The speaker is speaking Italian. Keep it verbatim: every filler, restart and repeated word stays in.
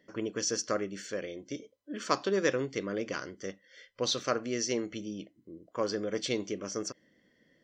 quindi queste storie differenti, il fatto di avere un tema legante. Posso farvi esempi di cose recenti abbastanza